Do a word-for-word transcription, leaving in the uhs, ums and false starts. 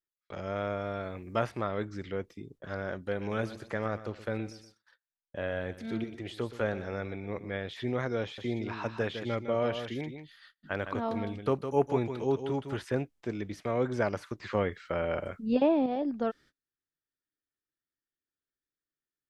أه بسمع ويجز دلوقتي. انا بمناسبة الكلام عن التوب فانز، أه انت بتقولي انت مش توب فان. انا من من ألفين وواحد وعشرين لحد ألفين وأربعة وعشرين انا كنت من اه. التوب صفر فاصلة صفر اتنين بالمية اللي بيسمعوا ويجز على سبوتيفاي. ف ياه الدر...